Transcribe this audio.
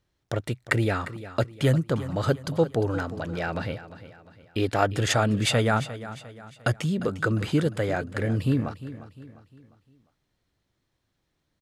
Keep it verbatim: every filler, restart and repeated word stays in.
प्रतिक्रियाम् अत्यन्तं महत्त्वपूर्णां मन्यामहे। एतादृशान् विषयान् अतीव गम्भीरतया गृह्णीमः।